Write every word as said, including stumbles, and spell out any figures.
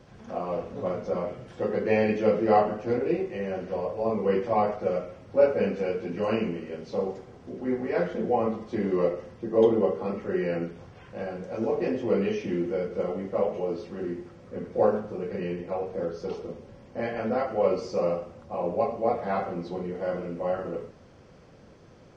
Uh, but uh, took advantage of the opportunity, and uh, along the way talked uh, Cliff into to joining me. And so we, we actually wanted to uh, to go to a country and, and and look into an issue that uh, we felt was really important to the Canadian healthcare system, and, and that was uh, uh, what what happens when you have an environment of